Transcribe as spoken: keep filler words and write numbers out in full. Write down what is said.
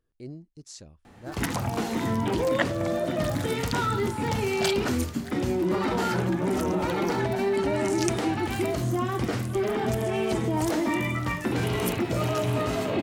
in itself. That